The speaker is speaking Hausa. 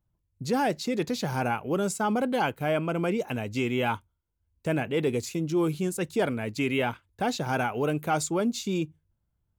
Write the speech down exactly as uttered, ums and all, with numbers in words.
jiha ce da ta shahara wurin samar da kayan marmari a Najeriya. Tana ɗaya daga cikin jihohin tsakiyar Najeriya, ta shahara wurin kasuwanci